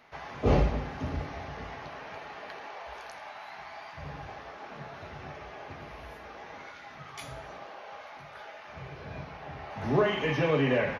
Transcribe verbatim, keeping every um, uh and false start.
Great agility there.